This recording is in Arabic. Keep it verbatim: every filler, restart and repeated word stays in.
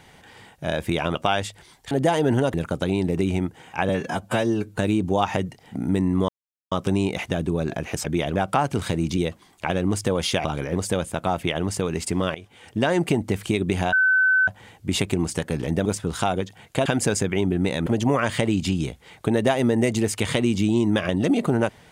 في عام أربعة عشر. دائما هناك من القطريين لديهم على الأقل قريب واحد من مواطني إحدى دول الحصة العربية. العلاقات الخليجية على المستوى الشعبي، على المستوى الثقافي، على المستوى الاجتماعي لا يمكن التفكير بها بشكل مستقل. عندما ندرس في الخارج كان خمسة وسبعين بالمئة مجموعة خليجية، كنا دائما نجلس كخليجيين معا، لم يكن هناك